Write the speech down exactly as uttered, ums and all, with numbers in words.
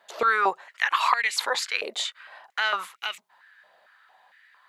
through that hardest first stage of of